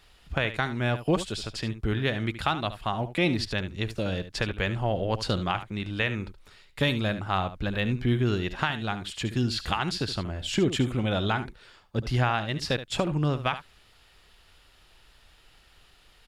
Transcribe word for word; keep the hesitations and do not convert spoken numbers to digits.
er i gang med at ruste sig til en bølge af migranter fra Afghanistan, efter at Taliban har overtaget magten i landet. Grækenland har blandt andet bygget et hegn langs Tyrkiets grænse, som er syvogtyve kilometer langt, og de har ansat tolv hundrede vagter